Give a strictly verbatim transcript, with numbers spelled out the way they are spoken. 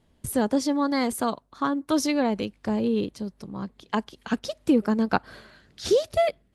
そう、私もね、そう、半年ぐらいで一回、ちょっともう飽き、飽き、飽きっていうかなんか、聞いて、